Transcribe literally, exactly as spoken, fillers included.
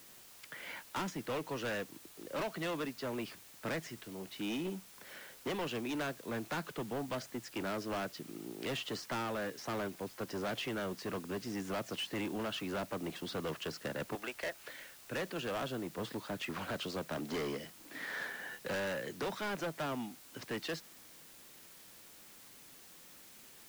Asi toľko, že rok neuveriteľných precitnutí nemôžem inak len takto bombasticky nazvať ešte stále sa len v podstate začínajúci rok dvetisícdvadsaťštyri u našich západných susedov v Českej republike, pretože, vážení posluchači, voľa čo sa tam deje. E, dochádza tam v tej Českej